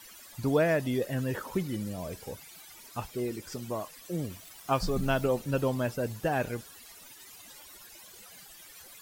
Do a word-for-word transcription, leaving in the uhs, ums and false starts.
då är det ju energin i A I K. Att det är liksom bara oh. Alltså när de, när de är så här där